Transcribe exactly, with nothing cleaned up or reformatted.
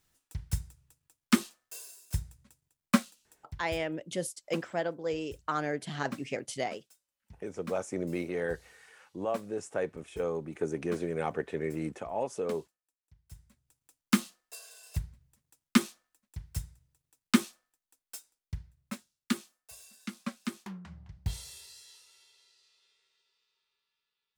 I am just incredibly honored to have you here today. It's a blessing to be here. Love this type of show because it gives me an opportunity to also